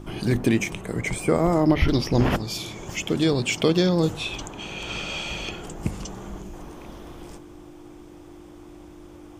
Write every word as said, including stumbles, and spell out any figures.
Электрички, короче, все. А, машина сломалась. Что делать? Что делать?